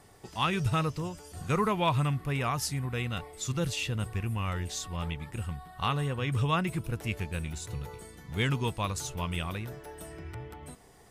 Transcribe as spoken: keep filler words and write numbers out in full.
ఆయుధాలతో గరుడ వాహనంపై ఆసీనుడైన సుదర్శన పెరుమాళ్ స్వామి విగ్రహం ఆలయ వైభవానికి ప్రతీకగా నిలుస్తున్నది. వేణుగోపాలస్వామి ఆలయం